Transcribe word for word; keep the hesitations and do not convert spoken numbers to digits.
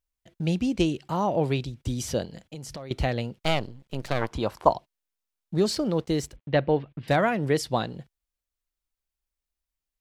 maybe they are already decent in storytelling and in clarity of thought. We also noticed that both Vera and Rizwan